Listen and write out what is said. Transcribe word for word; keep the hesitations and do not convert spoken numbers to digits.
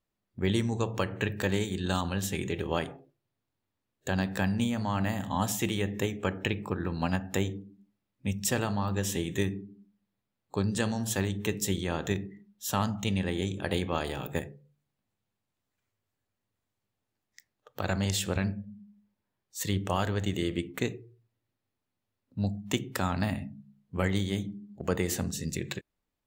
வெளிமுகப் பற்றுக்களே இல்லாமல் செய்திடுவாய். தனக்கண்ணியமான ஆசிரியத்தை பற்றி கொள்ளும் மனத்தை நிச்சலமாக செய்து கொஞ்சமும் சலிக்கச் செய்யாது சாந்தி நிலையை அடைவாயாக. பரமேஸ்வரன் ஸ்ரீ பார்வதி தேவிக்கு முக்திக்கான வழியை உபதேசம் செஞ்சிட்டு